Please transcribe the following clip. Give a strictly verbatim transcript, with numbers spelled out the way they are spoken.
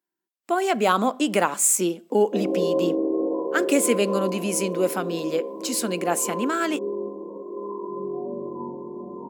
Poi abbiamo i grassi o lipidi, anche se vengono divisi in due famiglie. Ci sono i grassi animali